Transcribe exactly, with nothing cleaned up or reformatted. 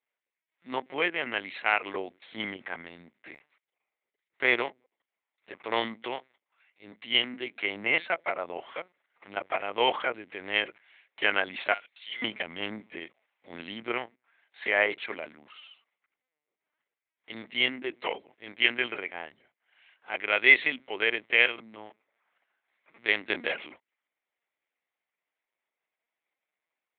no puede analizarlo químicamente, pero de pronto entiende que en esa paradoja, en la paradoja de tener que analizar químicamente un libro, se ha hecho la luz. Entiende todo, entiende el regaño, agradece el poder eterno de entenderlo.